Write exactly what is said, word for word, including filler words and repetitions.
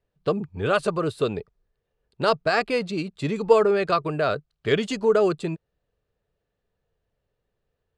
మొత్తం నిరాశపరుస్తోంది. నా ప్యాకేజీ చిరిగిపోవడమే కాకుండా తెరిచి కూడా వచ్చింది.